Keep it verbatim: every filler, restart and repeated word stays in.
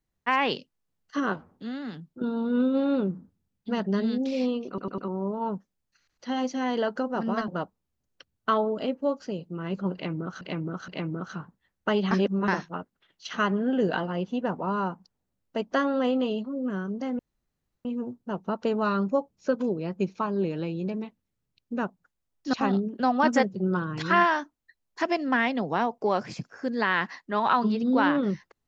ใช่ค่ะอืมอืมอืแบบนั้นมอืมเองอ๋ออ๋อใช่ใช่แล้วก็แบบมันมันว่าแบบเอาไอ้พวกเศษไม้ของแอมอะค่ะแอมอะค่ะแอมอะค่ะไปอ่ะทำมาค่ะแบบว่าชั้นหรืออะไรที่แบบว่าไปตั้งไว้ในห้องน้ำได้ไหมแบบว่าไปวางพวกสบู่ยาสีฟันหรืออะไรอย่างนี้ได้ไหมแบบน้องชั้นน้องว่าถ้าจะมันเป็นไม้ถ้าถ้าเป็นไม้หนูว่ากลัวขึ้นราน้องเอาอืงี้ดีกว่า